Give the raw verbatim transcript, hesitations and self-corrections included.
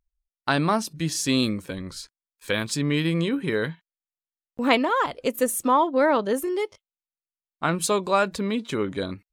I must be seeing things. Fancy meeting you here. Why not? It's a small world, isn't it? I'm so glad to meet you again.